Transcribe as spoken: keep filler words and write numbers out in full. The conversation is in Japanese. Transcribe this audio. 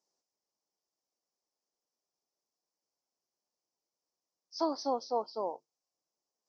そうそうそうそう。